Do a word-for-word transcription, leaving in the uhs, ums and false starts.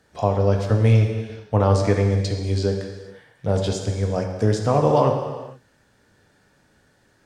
part of, like for me, when I was getting into music, and I was just thinking like, there's not a lot of